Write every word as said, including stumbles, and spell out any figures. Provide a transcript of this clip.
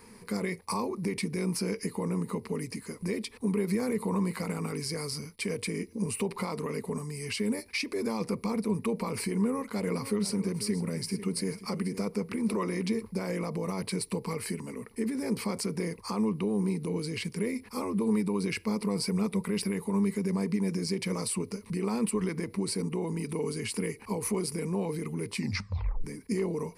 care au decidență economico-politică. Deci, un breviar economic care analizează ceea ce e un top cadru al economiei ieșene și, pe de altă parte, un top al firmelor, care, la fel, suntem singura instituție abilitată printr-o lege de a elabora acest top al firmelor. Evident, față de anul două mii douăzeci și trei, anul două mii douăzeci și patru a însemnat o creștere economică de mai bine de zece la sută. Bilanțurile depuse în două mii douăzeci și trei au fost de nouă virgulă cinci de euro